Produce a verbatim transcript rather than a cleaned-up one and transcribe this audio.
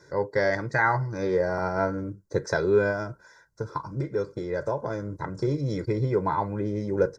Ok, không sao thì ờ, thực sự uh, tôi họ biết được gì là tốt thôi, thậm chí nhiều khi ví dụ mà ông đi du lịch